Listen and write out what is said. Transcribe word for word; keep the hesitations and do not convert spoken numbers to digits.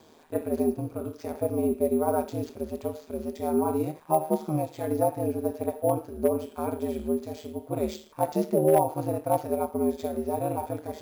De prezent în producția fermei în perioada cincisprezece optsprezece ianuarie au fost comercializate în județele Olt, Dolj, Argeș, Vâlcea și București. Aceste ouă au fost retrase de la comercializare, la fel ca și